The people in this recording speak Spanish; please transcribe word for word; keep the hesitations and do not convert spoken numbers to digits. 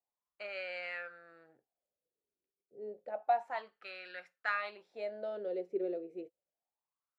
eh, capaz al que lo está eligiendo no le sirve lo que hiciste.